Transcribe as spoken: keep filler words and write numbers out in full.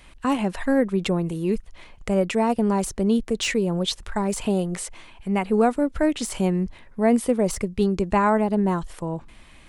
"I have heard," rejoined the youth, "that a dragon lies beneath the tree on which the prize hangs, and that whoever approaches him runs the risk of being devoured at a mouthful."